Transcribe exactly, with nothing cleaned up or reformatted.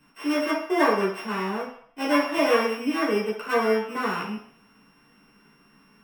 She is a forward child, and her hair is nearly the color of mine.